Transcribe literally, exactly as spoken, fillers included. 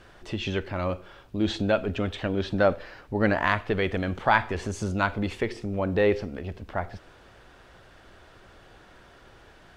Tissues are kind of loosened up, the joints are kind of loosened up. We're going to activate them in practice. This is not going to be fixed in one day. It's something that you have to practice.